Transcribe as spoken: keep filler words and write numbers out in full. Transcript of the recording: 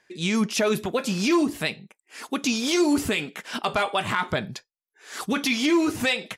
you chose, but what do you think? What do you think about what happened? What do you think